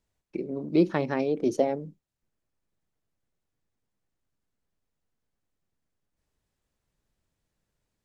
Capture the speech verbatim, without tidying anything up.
Kiểu biết hay hay thì xem.